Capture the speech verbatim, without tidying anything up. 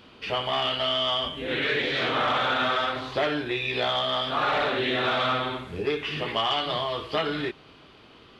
क्षमाना सल्लीला निरीक्षमाना सल्ली